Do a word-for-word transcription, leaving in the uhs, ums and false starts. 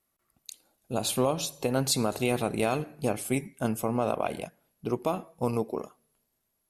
Les flors tenen simetria radial i el fruit en forma de baia, drupa o núcula.